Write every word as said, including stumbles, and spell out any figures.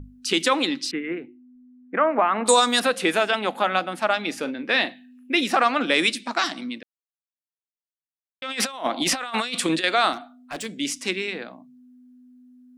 재정일치, 이런 왕도하면서 제사장 역할을 하던 사람이 있었는데, 근데 이 사람은 레위 지파가 아닙니다. 성경에서 이 사람의 존재가 아주 미스테리예요.